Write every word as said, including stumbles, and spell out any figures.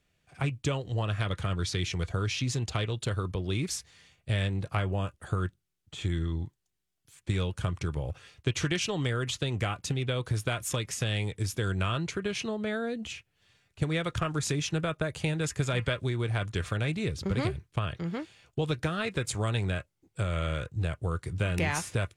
I don't want to have a conversation with her. She's entitled to her beliefs, and I want her to feel comfortable. The traditional marriage thing got to me, though, because that's like saying, is there non-traditional marriage? Can we have a conversation about that, Candace? Because I bet we would have different ideas. But mm-hmm. again, fine. Mm-hmm. Well, the guy that's running that uh, network then Gaff. stepped